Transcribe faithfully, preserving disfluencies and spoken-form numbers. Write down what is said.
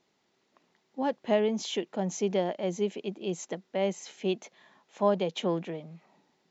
what parents should consider as if it is the best fit for their children